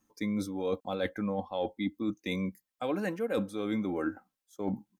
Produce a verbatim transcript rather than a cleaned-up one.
things work. I like to know how people think. I've always enjoyed observing the world. So